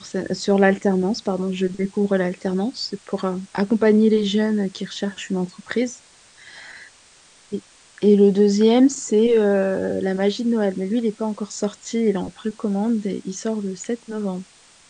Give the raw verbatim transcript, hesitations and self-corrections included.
sur l'alternance, pardon, je découvre l'alternance pour euh, accompagner les jeunes qui recherchent une entreprise. Et, et le deuxième, c'est euh, La magie de Noël. Mais lui, il n'est pas encore sorti, il est en précommande et il sort le sept novembre.